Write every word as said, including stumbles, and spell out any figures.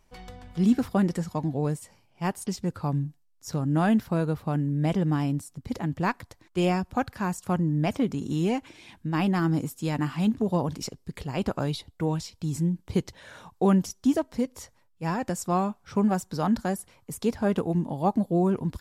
Liebe Freunde des Rock'n'Rolls, herzlich willkommen zur neuen Folge von Metal Minds, The Pit Unplugged, der Podcast von metal punkt de. Mein Name ist Diana Heinbucher und ich begleite euch durch diesen Pit. Und dieser Pit, ja, das war schon was Besonderes. Es geht heute um Rock'n'Roll, um